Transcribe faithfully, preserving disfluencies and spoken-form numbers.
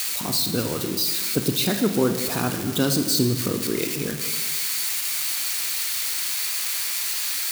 possibilities, but the checkerboard pattern doesn't seem appropriate here.